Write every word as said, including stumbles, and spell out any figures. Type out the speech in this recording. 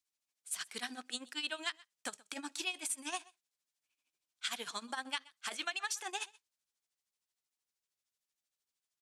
桜のピンク色がとっても綺麗ですね。春本番が始まりましたね。